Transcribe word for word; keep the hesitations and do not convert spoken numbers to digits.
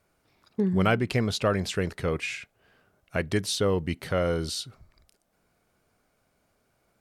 Mm-hmm. When I became a starting strength coach, I did so because